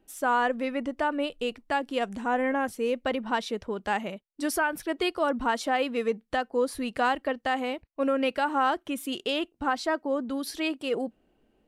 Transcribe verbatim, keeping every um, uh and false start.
सार विविधता में एकता की अवधारणा से परिभाषित होता है, जो सांस्कृतिक और भाषाई विविधता को स्वीकार करता है। उन्होंने कहा, किसी एक भाषा को दूसरे के ऊपर